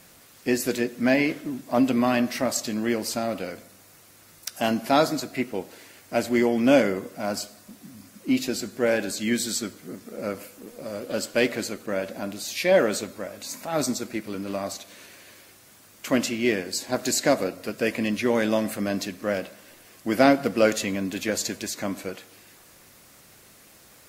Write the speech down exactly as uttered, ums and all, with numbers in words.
is that it may undermine trust in real sourdough. And thousands of people, as we all know, as eaters of bread, as users of, of uh, as bakers of bread, and as sharers of bread, thousands of people in the last twenty years have discovered that they can enjoy long fermented bread without the bloating and digestive discomfort